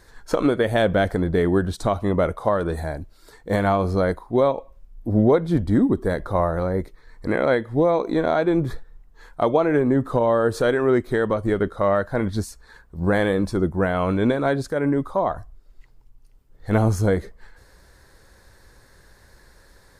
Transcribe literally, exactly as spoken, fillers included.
something that they had back in the day. We're just talking about a car they had. And I was like, well, what'd you do with that car? Like, and they're like, well, you know, I didn't, I wanted a new car, so I didn't really care about the other car. I kind of just ran it into the ground, and then I just got a new car. And I was like,